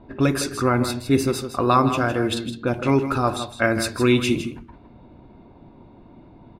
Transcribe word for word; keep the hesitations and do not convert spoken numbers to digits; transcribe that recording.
Clicks, grunts, hisses, alarm chatters, guttural coughs, and screeching.